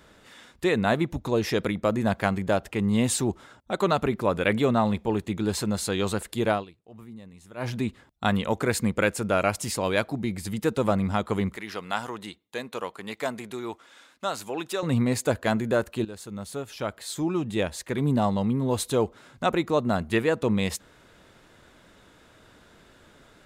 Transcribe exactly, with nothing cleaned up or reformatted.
Tie najvypuklejšie prípady na kandidátke nie sú, ako napríklad regionálny politik es en es Jozef Király, obvinený z vraždy, ani okresný predseda Rastislav Jakubík s vytetovaným hákovým krížom na hrudi tento rok nekandidujú. Na zvoliteľných miestach kandidátky es en es však sú ľudia s kriminálnou minulosťou, napríklad na deviatom mieste